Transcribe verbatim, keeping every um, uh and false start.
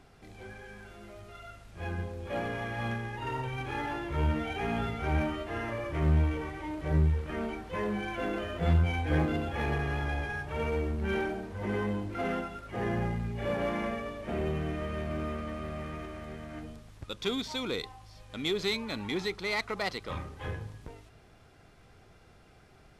The Two Sulis, amusing and musically acrobatical.